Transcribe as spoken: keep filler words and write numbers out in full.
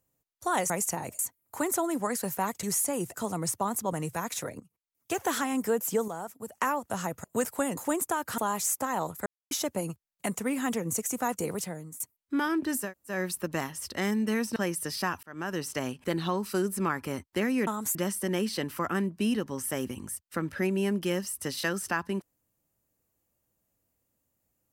Plus, price tags. Quince only works with factories safe, ethical, and responsible manufacturing. Get the high-end goods you'll love without the high price with Quince. Quince.com slash style for shipping and three sixty-five day returns. Mom deserves the best, and there's no place to shop for Mother's Day than Whole Foods Market. They're your mom's destination for unbeatable savings, from premium gifts to show-stopping.